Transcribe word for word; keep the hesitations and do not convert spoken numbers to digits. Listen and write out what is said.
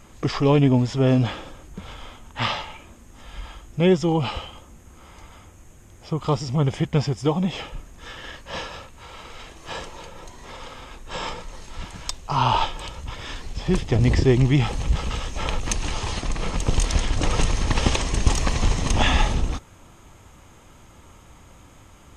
Beschleunigungswellen. Ne, so, so krass ist meine Fitness jetzt doch nicht. Ah, das hilft ja nichts irgendwie.